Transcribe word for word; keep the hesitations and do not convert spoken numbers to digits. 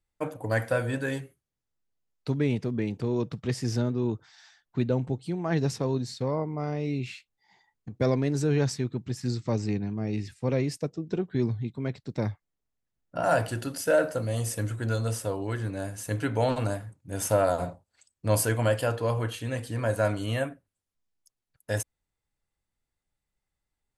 Pô, como é que tá a vida aí? Tô bem, tô bem. Tô, tô precisando cuidar um pouquinho mais da saúde só, mas pelo menos eu já sei o que eu preciso fazer, né? Mas fora isso, tá tudo tranquilo. E como é que tu tá? Ah, aqui tudo certo também, sempre cuidando da saúde, né? Sempre bom, né? Nessa, não sei como é que é a tua rotina aqui, mas a minha é